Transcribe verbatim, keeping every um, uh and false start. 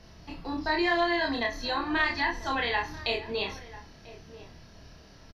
Un periodo de dominación maya sobre las etnias.